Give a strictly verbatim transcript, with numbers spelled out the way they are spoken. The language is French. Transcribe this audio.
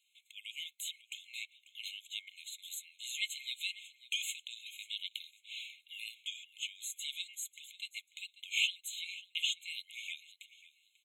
Pour leur ultime tournée, en janvier mille neuf cent soixante-dix-huit, il y avait deux photographes américains. L'un d'eux, Joe Stevens, portait des boîtes de chantier achetées à New York.